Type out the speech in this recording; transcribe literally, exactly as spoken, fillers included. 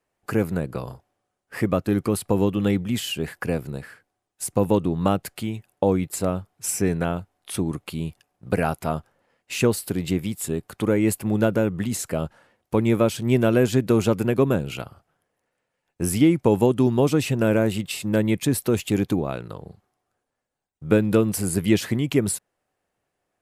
krewnego, chyba tylko z powodu najbliższych krewnych, z powodu matki, ojca, syna, córki, brata, siostry dziewicy, która jest mu nadal bliska, ponieważ nie należy do żadnego męża. Z jej powodu może się narazić na nieczystość rytualną. Będąc zwierzchnikiem